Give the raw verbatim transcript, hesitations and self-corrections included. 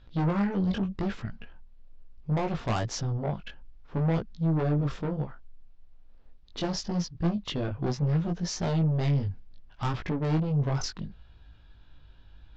You are a little different, modified somewhat from what you were before, just as Beecher was never the same man after reading Ruskin.